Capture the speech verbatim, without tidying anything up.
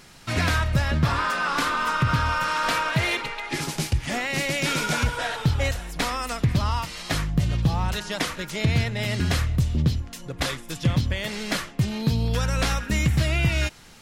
Just beginning, the place is jumping. Ooh, what a lovely thing.